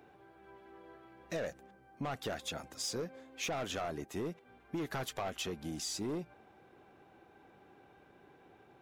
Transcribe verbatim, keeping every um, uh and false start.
Evet, makyaj çantası, şarj aleti, birkaç parça giysi,